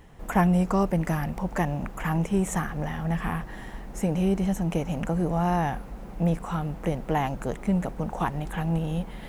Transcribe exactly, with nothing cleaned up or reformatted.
ครั้งนี้ก็เป็นการพบกันครั้งที่สามแล้วนะคะสิ่งที่ดิฉันสังเกตเห็นก็คือว่ามีความเปลี่ยนแปลงเกิดขึ้นกับคุณขวัญในครั้งนี้